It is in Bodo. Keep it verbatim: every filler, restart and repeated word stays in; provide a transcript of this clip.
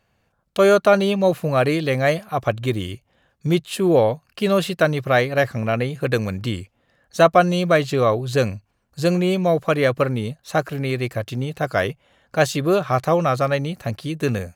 टयटानि मावफुंआरि लेङाइ आफादगिरि मित्सुअ किन'शितानिफ्राय रायखांनानै होदोंमोन दि, जापाननि बायजोआव जों जोंनि मावफारियाफोरनि साख्रिनि रैखाथिनि थाखाय गासिबो हाथाव नाजानायनि थांखि दोनो।